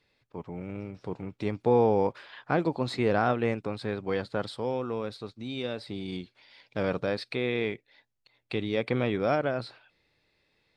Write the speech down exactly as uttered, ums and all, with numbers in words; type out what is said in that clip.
por un, por un tiempo algo considerable, entonces voy a estar solo estos días y la verdad es que quería que me ayudaras.